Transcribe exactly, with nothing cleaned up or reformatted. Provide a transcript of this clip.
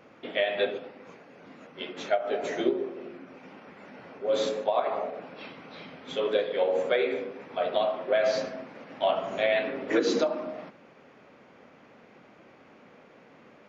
He ended in chapter two, verse five, so that your faith might not rest on man's wisdom,